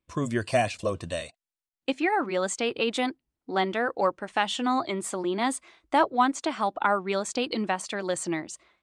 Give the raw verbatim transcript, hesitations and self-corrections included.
Prove your cash flow today. If you're a real estate agent, lender, or professional in Salinas that wants to help our real estate investor listeners,